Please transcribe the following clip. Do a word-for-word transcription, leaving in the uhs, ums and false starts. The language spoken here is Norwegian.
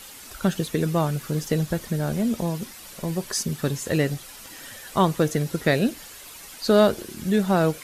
Kanskje du spiller barneforestilling på ettermiddagen og, og voksenforestilling, eller annen forestilling på kvelden. Så du har jo